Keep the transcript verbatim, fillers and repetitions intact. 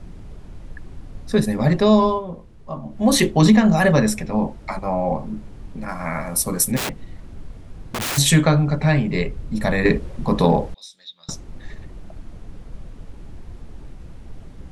そうですね。割と、あもしお時間があればですけど、あの、な、そうですね。週間か単位で行かれることをお勧めします。